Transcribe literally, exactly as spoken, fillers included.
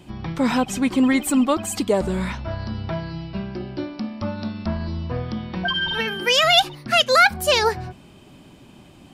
Perhaps we can read some books together. Really? I'd love to!